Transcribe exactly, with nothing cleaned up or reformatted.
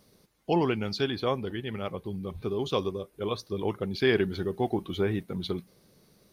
Oluline on sellise andega inimene ära tunda, teda usaldada ja lasta tal organiseerimisega koguduse ehitamisel.